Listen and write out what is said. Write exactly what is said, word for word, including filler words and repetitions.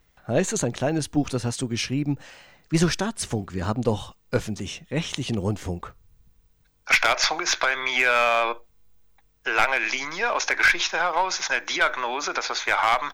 Heißt es, ein kleines Buch, das hast du geschrieben. Wieso Staatsfunk? Wir haben doch öffentlich-rechtlichen Rundfunk. Staatsfunk ist bei mir lange Linie aus der Geschichte heraus, ist eine Diagnose, das, was wir haben,